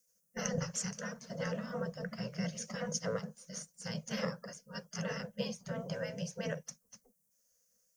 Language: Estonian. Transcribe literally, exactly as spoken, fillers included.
Tähendab see, et lapsed ja loomad on kõige riskantsemad, sest sa ei tea, kas vaata läheb viis tundi või viis minutit.